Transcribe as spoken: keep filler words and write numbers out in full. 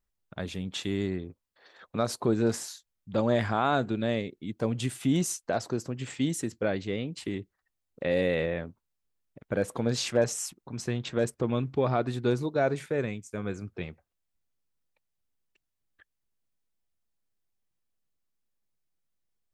A gente, quando as coisas dão errado, né, e tão difíceis, as coisas tão difíceis pra gente, é, parece como se estivesse, como se a gente estivesse tomando porrada de dois lugares diferentes, né, ao mesmo tempo.